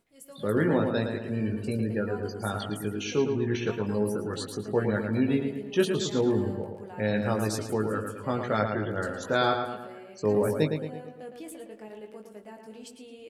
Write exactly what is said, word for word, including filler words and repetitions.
So I really want to thank the community who came together this past week because it showed leadership on those that were supporting our community just with snow removal and how they supported our contractors and our staff. So I think